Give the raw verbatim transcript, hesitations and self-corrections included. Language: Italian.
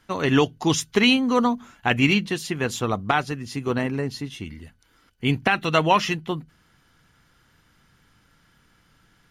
e lo costringono a dirigersi verso la base di Sigonella in Sicilia. Intanto da Washington